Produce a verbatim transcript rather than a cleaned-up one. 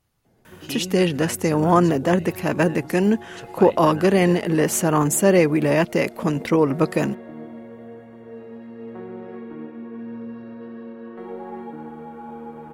تشتیج دست وان درد که دکن که آگرین لسرانسر ولایت کنترول بکن.